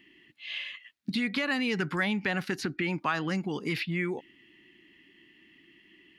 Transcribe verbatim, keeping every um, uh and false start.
Do you get any of the brain benefits of being bilingual if you